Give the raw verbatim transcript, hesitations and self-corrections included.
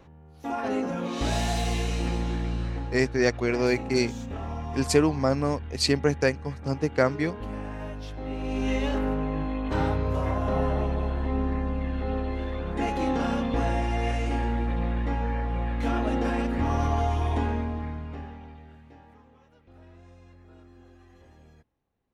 Estoy de acuerdo de que el ser humano siempre está en constante cambio.